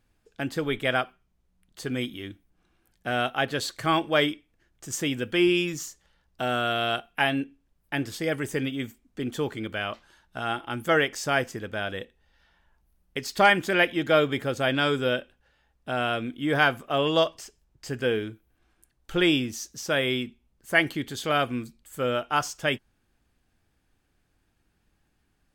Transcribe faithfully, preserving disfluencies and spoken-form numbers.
until we get up to meet you. Uh, I just can't wait to see the bees uh, and and to see everything that you've been talking about. Uh, I'm very excited about it. It's time to let you go because I know that um, you have a lot to do. Please say thank you to Slaven for us taking